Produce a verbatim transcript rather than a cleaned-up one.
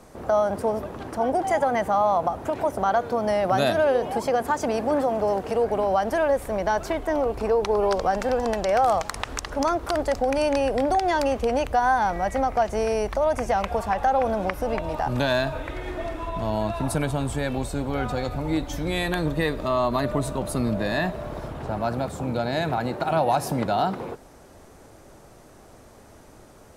저 전국체전에서 풀코스 마라톤을 완주를 네. 두 시간 사십이 분 정도 기록으로 완주를 했습니다. 칠 등으로 기록으로 완주를 했는데요. 그만큼 제 본인이 운동량이 되니까 마지막까지 떨어지지 않고 잘 따라오는 모습입니다. 네. 어, 김선혜 선수의 모습을 저희가 경기 중에는 그렇게 어, 많이 볼 수가 없었는데 자, 마지막 순간에 많이 따라왔습니다.